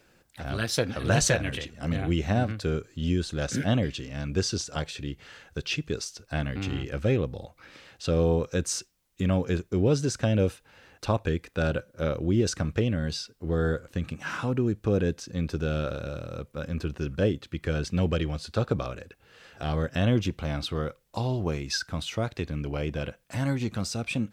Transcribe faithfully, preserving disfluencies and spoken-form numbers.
have uh, less, en- have less, less energy. energy. I mean, yeah. we have mm-hmm. to use less energy, and this is actually the cheapest energy mm. available. So it's, you know, it, it was this kind of topic that uh, we as campaigners were thinking, how do we put it into the uh, into the debate, because nobody wants to talk about it. Our energy plans were always constructed in the way that energy consumption